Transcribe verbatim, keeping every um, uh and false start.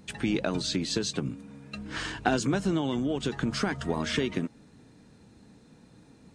P L C system. As methanol and water contract while shaken,